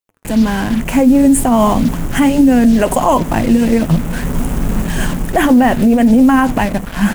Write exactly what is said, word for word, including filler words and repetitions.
จะมาแค่ยื่นซองให้เงินแล้วก็ออกไปเลยเหรอทำแบบนี้มันไม่มากไปหรอคะ